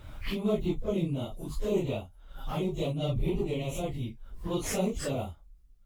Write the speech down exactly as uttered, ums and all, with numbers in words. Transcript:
किंवा टिप्पणींना उत्तरे द्या आणि त्यांना भेट देण्यासाठी प्रोत्साहित करा.